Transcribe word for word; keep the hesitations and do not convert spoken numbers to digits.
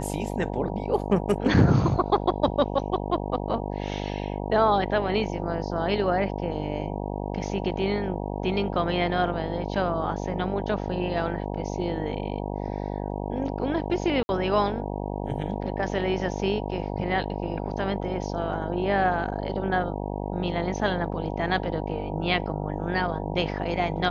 cisne, por Dios. No, está buenísimo eso. Hay lugares que, que sí, que tienen, tienen comida enorme. De hecho, hace no mucho fui a una especie de... Una especie de bodegón, Ujú. que acá se le dice así, que, general, que justamente eso, había... Era una milanesa a la napolitana, pero que venía como en una bandeja, era enorme.